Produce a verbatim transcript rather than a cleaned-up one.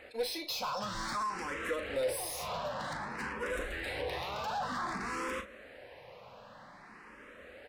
Was she challenged? Oh my goodness.